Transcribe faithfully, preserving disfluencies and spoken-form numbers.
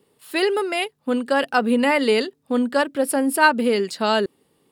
फिल्ममे हुनकर अभिनय लेल हुनकर प्रशंसा भेल छल।